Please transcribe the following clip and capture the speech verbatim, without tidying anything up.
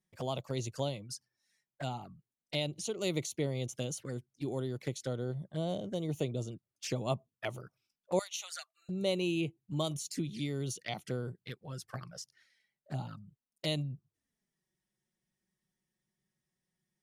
a lot of crazy claims. Um, and certainly I've experienced this where you order your Kickstarter, uh, then your thing doesn't show up ever, or it shows up many months to years after it was promised. Um, and